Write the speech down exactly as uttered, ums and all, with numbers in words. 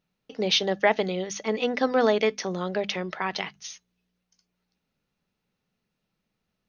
recognition of revenues and income related to longer-term projects.